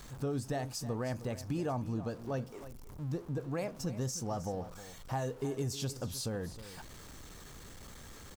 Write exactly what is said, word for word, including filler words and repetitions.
those decks, the ramp decks, beat on blue, but like the, the ramp to this level has is just absurd.